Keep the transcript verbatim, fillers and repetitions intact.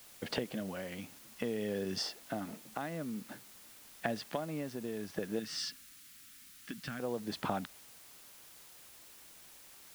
I've taken away is um, I am, as funny as it is that this, the title of this podcast